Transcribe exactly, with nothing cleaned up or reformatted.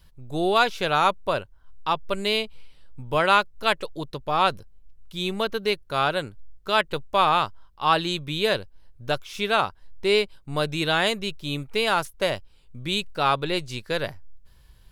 गोवा शराब पर अपने बड़ा घट्ट उत्पाद कीमत दे कारण घट्ट भाऽ आह्‌ली बीयर, द्राक्षिरा ते मदिराएं दी कीमतें आस्तै बी काबले-जिकर ऐ।